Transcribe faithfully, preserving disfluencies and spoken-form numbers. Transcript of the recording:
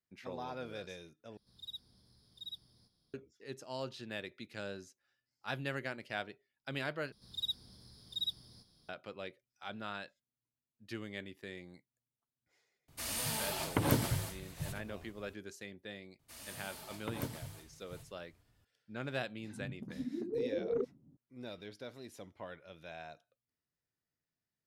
control. A lot of it is. It's all genetic because I've never gotten a cavity. I mean, I brush that, but like I'm not doing anything special. You know what I mean? And I know people that do the same thing and have a million cavities. So it's like none of that means anything. Yeah. No, there's definitely some part of that